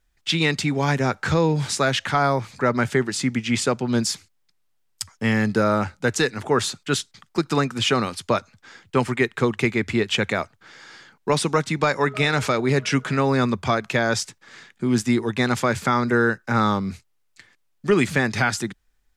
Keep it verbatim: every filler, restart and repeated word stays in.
gnty.co slash Kyle. Grab my favorite C B G supplements. And uh, that's it. And of course, just click the link in the show notes. But don't forget code K K P at checkout. We're also brought to you by Organifi. We had Drew Canole on the podcast, who is the Organifi founder. Um, really fantastic